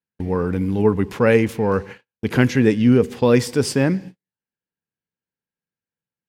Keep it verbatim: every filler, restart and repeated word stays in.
your word. And Lord, we pray for the country that you have placed us in.